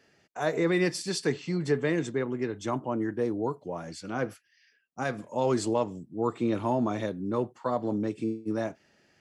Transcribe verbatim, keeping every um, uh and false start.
I, I mean, it's just a huge advantage to be able to get a jump on your day work wise. And I've, I've always loved working at home. I had no problem making that